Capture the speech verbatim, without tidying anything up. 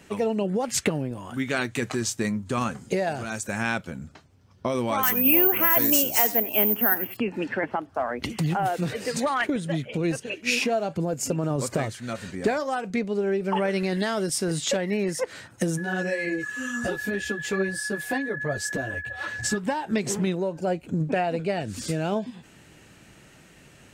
Like, I don't know what's going on. We got to get this thing done. Yeah. That's what has to happen. Otherwise, Ron, you had me as an intern. Excuse me, Chris. I'm sorry. Uh, Ron, excuse me, please. Okay, Shut up and let someone else well, talk. For nothing, there are a lot of people that are even writing in now that says Chinese is not a official choice of finger prosthetic. So that makes me look like bad again, you know?